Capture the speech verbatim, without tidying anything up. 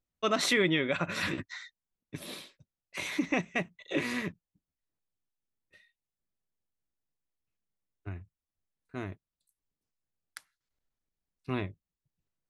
こな収入がはい。はい。はい。